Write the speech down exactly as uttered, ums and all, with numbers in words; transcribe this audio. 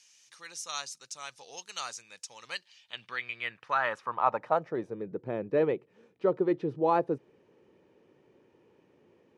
criticised at the time for organising their tournament and bringing in players from other countries amid the pandemic. Djokovic's wife has